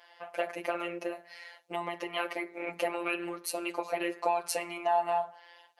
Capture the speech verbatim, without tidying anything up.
prácticamente no me tenía que, que mover mucho, ni coger el coche, ni nada.